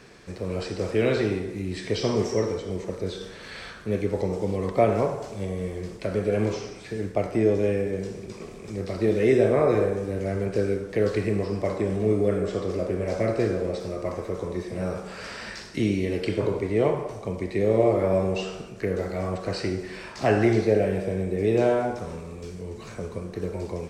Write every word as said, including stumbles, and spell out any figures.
en todas las situaciones y, y que son muy fuertes, muy fuertes un equipo como, como local, ¿no? Eh, también tenemos el partido de, del partido de ida, ¿no? De, de realmente de, creo que hicimos un partido muy bueno nosotros la primera parte y luego la segunda parte fue condicionada. Y el equipo compitió, compitió, acabamos, creo que acabamos casi al límite de la alineación indebida, con, con, con, con,